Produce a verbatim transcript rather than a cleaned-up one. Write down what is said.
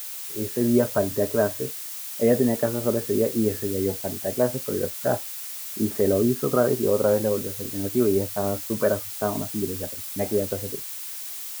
ese día falté a clases. Ella tenía clases solo ese día y ese día yo falté a clases por ir a su casa. Y se lo hizo otra vez y otra vez le volvió a ser negativo y ella estaba súper asustada, una simple, ya, pero la que ya te hace